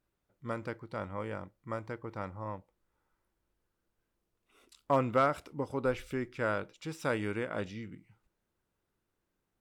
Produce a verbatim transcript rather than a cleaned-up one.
من تک و تنهایم، من تک و تنهام. آن وقت با خودش فکر کرد چه سیاره عجیبی.